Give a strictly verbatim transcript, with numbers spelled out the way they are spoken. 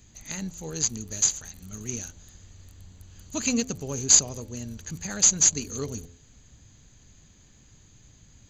and for his new best friend, Maria. Looking at The Boy Who Saw the Wind, comparisons to the early